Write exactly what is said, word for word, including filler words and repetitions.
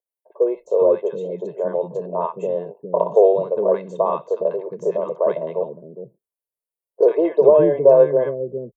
Police so I just used a Dremel to notch in a hole in the right spot so that it would sit on the right angle. So here's the wiring diagram.